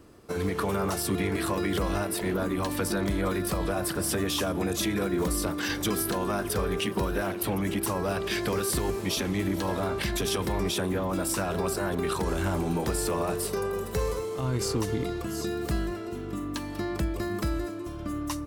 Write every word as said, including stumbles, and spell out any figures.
میکنم از سودی میخوابی راحت میبری حافظه میاری طاقت قصه شبونه چی داری واسم جز داول تاریکی با درد تو میگی تابت داره صبح میشه میری واقعا چشا وا میشن یا نه سرما زنگ میخوره همون موقع ساعت آی سوبی